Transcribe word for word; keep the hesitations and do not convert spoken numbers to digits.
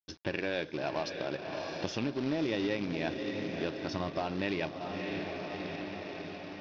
sitten Rögleä vastaan. Eli tuossa on niin neljä jengiä, jotka sanotaan neljä